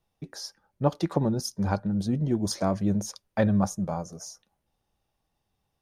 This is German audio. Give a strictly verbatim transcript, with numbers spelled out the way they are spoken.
noch die Kommunisten hatten im Süden Jugoslawiens eine Massenbasis.